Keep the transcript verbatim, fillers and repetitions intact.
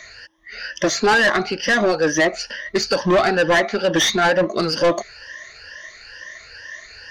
Das neue Antiterrorgesetz ist doch nur eine weitere Beschneidung unserer